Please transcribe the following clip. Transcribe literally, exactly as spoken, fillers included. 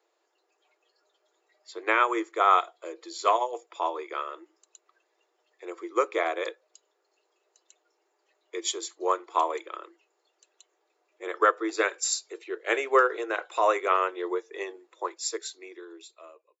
So now we've got a dissolved polygon, and if we look at it, it's just one polygon. And it represents, if you're anywhere in that polygon, you're within zero point six meters of